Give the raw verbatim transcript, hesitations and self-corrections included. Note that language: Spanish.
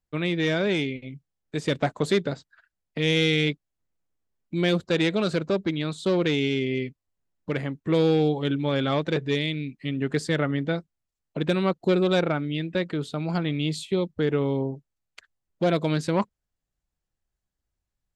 una idea de, de ciertas cositas. Eh, me gustaría conocer tu opinión sobre, por ejemplo, el modelado tres D en, en yo qué sé, herramientas. Ahorita no me acuerdo la herramienta que usamos al inicio, pero bueno, comencemos.